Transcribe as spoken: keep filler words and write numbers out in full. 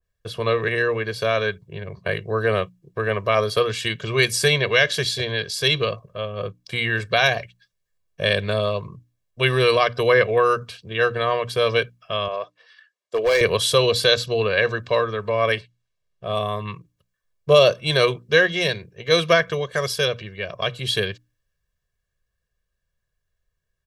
this one over here, we decided, you know, hey, we're gonna we're gonna buy this other shoot because we had seen it. We actually seen it at SEBA uh, a few years back, and um, we really liked the way it worked, the ergonomics of it, uh, the way it was so accessible to every part of their body. Um, but you know, there again, it goes back to what kind of setup you've got. Like you said, if